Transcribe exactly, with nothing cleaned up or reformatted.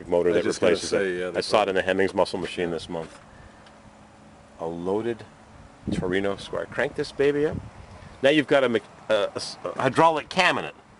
motor that replaces say, it. Yeah, I saw it in the Hemmings muscle machine this month. A loaded Torino Squire. Crank this baby up. Now you've got a, a, a hydraulic cam in it.